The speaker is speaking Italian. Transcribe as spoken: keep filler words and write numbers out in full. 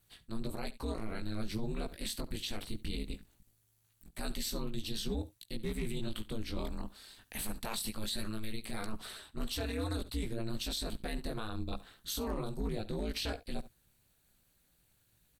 Non dovrai correre nella giungla e stropicciarti i piedi. Canti solo di Gesù e bevi vino tutto il giorno. È fantastico essere un americano. Non c'è leone o tigre, non c'è serpente mamba, solo l'anguria dolce e la